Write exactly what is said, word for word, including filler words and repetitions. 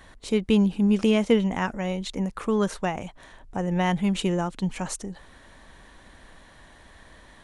She had been humiliated and outraged in the cruelest way by the man whom she loved and trusted.